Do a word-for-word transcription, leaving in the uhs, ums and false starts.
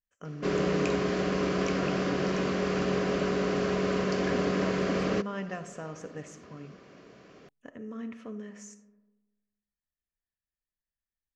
Remind ourselves at this point that in mindfulness,